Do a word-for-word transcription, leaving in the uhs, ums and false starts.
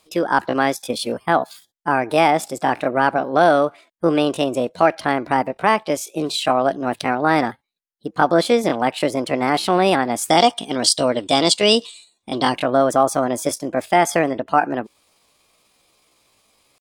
to optimize tissue health. Our guest is Doctor Robert Lowe, who maintains a part-time private practice in Charlotte, North Carolina. He publishes and lectures internationally on aesthetic and restorative dentistry, and Doctor Lowe is also an assistant professor in the Department of